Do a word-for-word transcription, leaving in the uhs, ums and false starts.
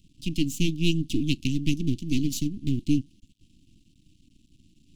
Chương trình xe duyên chủ nhật ngày hôm nay với mời khán giả lên sóng đầu tiên.